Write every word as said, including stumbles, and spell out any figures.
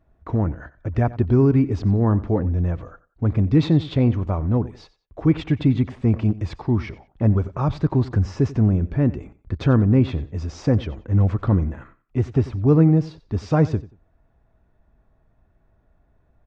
Corner, adaptability is more important than ever. When conditions change without notice, quick strategic thinking is crucial, and with obstacles consistently impending, determination is essential in overcoming them. It's this willingness, decisive